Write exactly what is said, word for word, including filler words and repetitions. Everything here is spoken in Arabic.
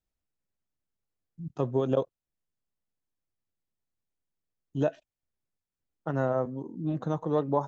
طب لو لا، انا ممكن اكل وجبه واحده